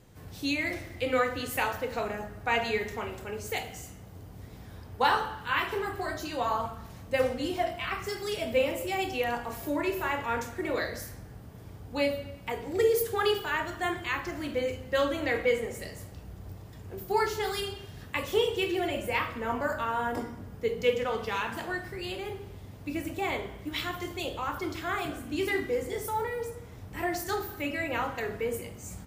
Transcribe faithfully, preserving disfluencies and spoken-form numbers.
here in Northeast South Dakota by the year twenty twenty-six? Well, I can report to you all that we have actively advanced the idea of forty-five entrepreneurs, with at least twenty-five of them actively building their businesses. Unfortunately, I can't give you an exact number on the digital jobs that were created, because again, you have to think, oftentimes these are business owners that are still figuring out their business.